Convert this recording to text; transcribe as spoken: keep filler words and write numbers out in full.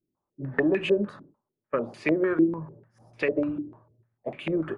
Diligent, persevering, steady, acute